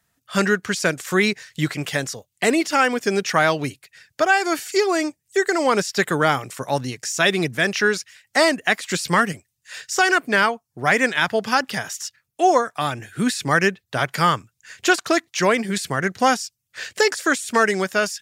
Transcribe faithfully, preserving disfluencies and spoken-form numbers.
hundred percent free. You can cancel anytime within the trial week. But I have a feeling you're going to want to stick around for all the exciting adventures and extra smarting. Sign up now, right in Apple Podcasts, or on who smarted dot com. Just click Join Who Smarted Plus. Thanks for smarting with us